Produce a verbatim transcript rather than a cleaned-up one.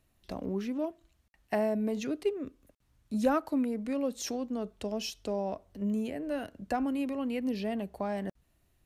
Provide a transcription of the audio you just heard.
to uživo. E, međutim, jako mi je bilo čudno to što nijedna, tamo nije bilo nijedne žene koja je